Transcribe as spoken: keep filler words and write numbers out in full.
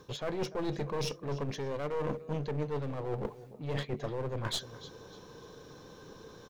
adversarios políticos lo consideraron un temido demagogo y agitador de masas.